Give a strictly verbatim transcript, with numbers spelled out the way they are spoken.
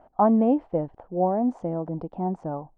On May fifth, Warren sailed into Canso.